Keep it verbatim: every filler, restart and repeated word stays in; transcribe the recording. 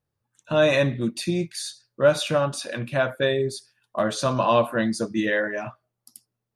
High-end boutiques, restaurants, and cafes are some offerings of the area.